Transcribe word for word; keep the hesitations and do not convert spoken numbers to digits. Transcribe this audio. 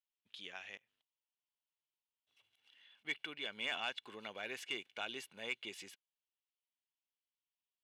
किया है। विक्टोरिया में आज कोरोना वायरस के इकतालीस नए केसेस